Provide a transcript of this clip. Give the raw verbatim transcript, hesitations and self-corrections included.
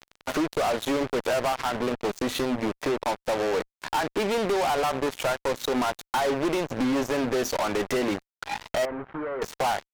free to assume whichever handling position you feel comfortable with. And even though I love this tripod so much, I wouldn't be using this on the daily. And here is why.